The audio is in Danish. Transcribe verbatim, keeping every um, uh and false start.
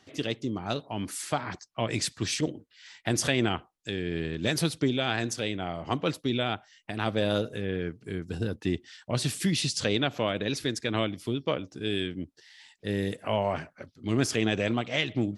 rigtig, rigtig meget om fart og eksplosion. Han træner øh, landsholdsspillere, han træner håndboldspillere, han har været øh, øh, hvad hedder det, også fysisk træner for et allsvenskan hold i fodbold, øh, øh, og målmandstræner i Danmark, alt muligt.